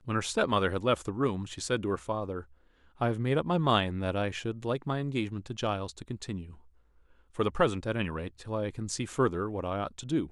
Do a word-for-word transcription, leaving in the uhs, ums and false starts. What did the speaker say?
When her stepmother had left the room, she said to her father, "I have made up my mind that I should like my engagement to Giles to continue, for the present at any rate, till I can see further what I ought to do.